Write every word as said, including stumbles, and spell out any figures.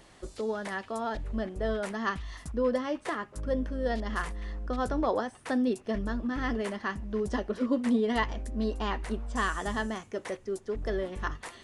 ตัวนะก็เหมือนเดิมนะคะดูได้จากเพื่อนๆนะคะก็ต้องบอกว่าสนิทกันมากๆเลยนะคะดูจากรูปนี้นะคะมีแอบอิจฉานะคะแหมเกือบจะจูจุ๊บกันเลยค่ะ